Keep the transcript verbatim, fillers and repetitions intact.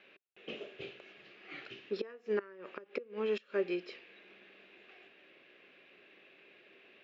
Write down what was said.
Я знаю, а ты можешь ходить.